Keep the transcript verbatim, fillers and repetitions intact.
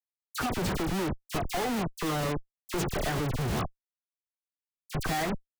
comes to you. The overflow is to everything else. Okay?